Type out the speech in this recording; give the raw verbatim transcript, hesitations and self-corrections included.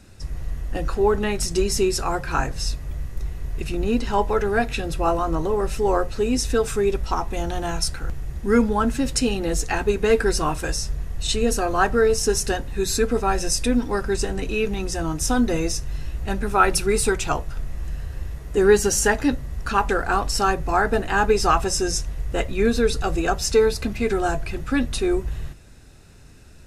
and coordinates D C's archives. If you need help or directions while on the lower floor, please feel free to pop in and ask her. Room one fifteen is Abby Baker's office. She is our library assistant who supervises student workers in the evenings and on Sundays and provides research help. There is a second copter outside Barb and Abby's offices that users of the upstairs computer lab can print to